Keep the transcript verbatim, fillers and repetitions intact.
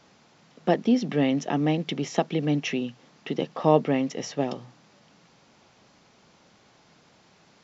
But these brands are meant to be supplementary to their core brands as well.